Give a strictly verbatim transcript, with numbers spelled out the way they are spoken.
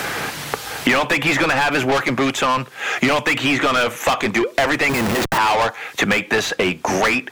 You don't think he's going to have his working boots on? You don't think he's going to fucking do everything in his power to make this a great